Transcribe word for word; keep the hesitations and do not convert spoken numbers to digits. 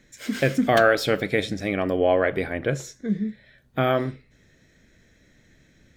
It's our certifications hanging on the wall right behind us. Mm-hmm. Um,